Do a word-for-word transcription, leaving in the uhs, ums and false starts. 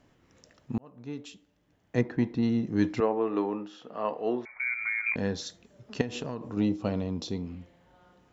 Mortgage equity withdrawal loans are also as cash out refinancing.